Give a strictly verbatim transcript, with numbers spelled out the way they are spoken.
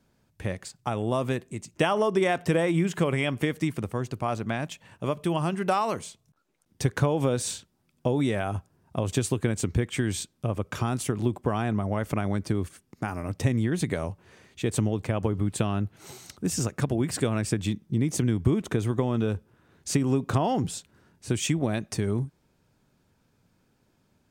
picks. I love it. It's download the app today. Use code ham fifty for the first deposit match of up to one hundred dollars. Tecovas, oh yeah. I was just looking at some pictures of a concert Luke Bryan, my wife and I went to, I don't know, ten years ago. She had some old cowboy boots on. This is like a couple weeks ago, and I said, you, you need some new boots because we're going to see Luke Combs. So she went to